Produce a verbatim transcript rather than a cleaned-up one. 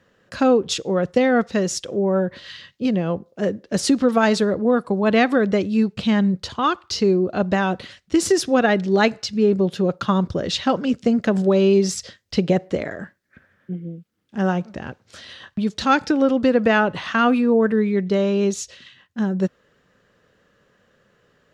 coach or a therapist or, you know, a, a supervisor at work or whatever that you can talk to about, this is what I'd like to be able to accomplish. Help me think of ways to get there. Mm-hmm. I like that. You've talked a little bit about how you order your days. Uh, the